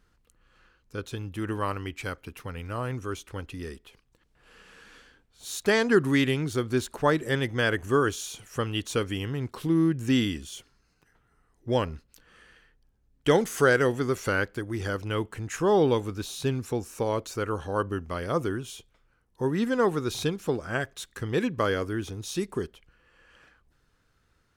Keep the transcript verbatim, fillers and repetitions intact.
That's in Deuteronomy chapter twenty-nine, verse twenty-eight. Standard readings of this quite enigmatic verse from Nitzavim include these. One, don't fret over the fact that we have no control over the sinful thoughts that are harbored by others, or even over the sinful acts committed by others in secret.